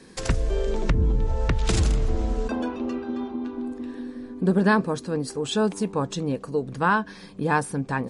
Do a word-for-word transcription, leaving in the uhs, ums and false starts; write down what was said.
Dobar dan, poštovani slušalci, počinje Klub dva, ja sam Tanja